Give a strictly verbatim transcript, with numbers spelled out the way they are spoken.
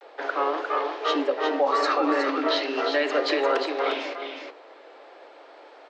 She's a boss, she knows what she wants.